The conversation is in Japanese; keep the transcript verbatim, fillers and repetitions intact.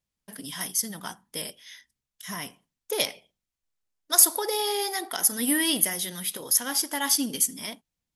に、はい、そういうのがあって、はい。で、まあそこでなんかその ユーエーイー 在住の人を探してたらしいんですね。